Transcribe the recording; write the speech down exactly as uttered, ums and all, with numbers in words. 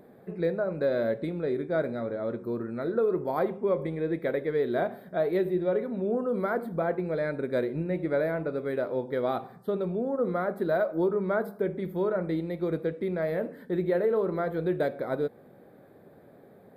இருந்து அந்த டீம்ல இருக்காருங்க. அவர் அவருக்கு ஒரு நல்ல ஒரு வாய்ப்பு அப்படிங்கிறது கிடைக்கவே இல்லை. இது வரைக்கும் மூணு மேட்ச் பேட்டிங் விளையாண்டுருக்காரு, இன்னைக்கு விளையாண்டதை விட. ஓகேவா? ஸோ அந்த மூணு மேட்ச்ல ஒரு மேட்ச் தேர்ட்டி ஃபோர் அண்ட் இன்னைக்கு ஒரு தேர்ட்டி நைன், இதுக்கு இடையில ஒரு மேட்ச் வந்து டக். அது